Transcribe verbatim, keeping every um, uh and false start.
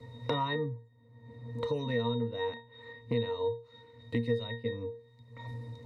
And I'm totally on with that, you know, because I can